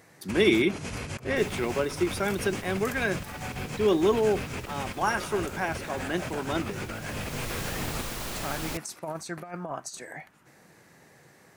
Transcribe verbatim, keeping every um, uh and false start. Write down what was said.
It's me. It's your old buddy Steve Simonson, and we're going to do a little uh, blast from the past called Mentor Monday. Time to get sponsored by Monster.